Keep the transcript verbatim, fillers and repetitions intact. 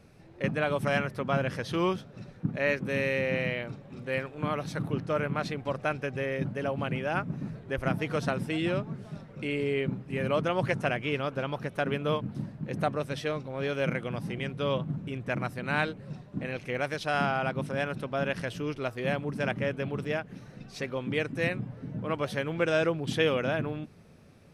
Es de la Cofradía de Nuestro Padre Jesús, es de, de uno de los escultores más importantes de, de la humanidad, de Francisco Salcillo, y, y de luego tenemos que estar aquí, ¿no? Tenemos que estar viendo esta procesión, como digo, de reconocimiento internacional, en el que gracias a la Cofradía de Nuestro Padre Jesús, la ciudad de Murcia, las calles de Murcia, se convierten, bueno, pues en un verdadero museo, ¿verdad? En un